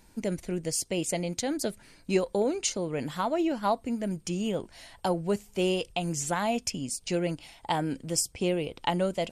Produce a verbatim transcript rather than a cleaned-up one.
them through the space. And in terms of your own children, how are you helping them deal uh, with their anxieties during um, this period? I know that